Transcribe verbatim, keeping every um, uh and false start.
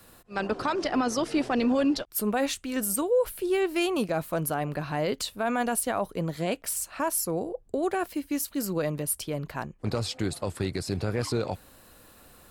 Man bekommt ja immer so viel von dem Hund. Zum Beispiel so viel weniger von seinem Gehalt, weil man das ja auch in Rex, Hasso oder Fifis Frisur investieren kann. Und das stößt auf reges Interesse. Auch